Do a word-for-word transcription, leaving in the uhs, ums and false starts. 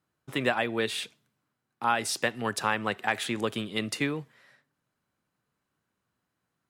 something that I wish I spent more time like actually looking into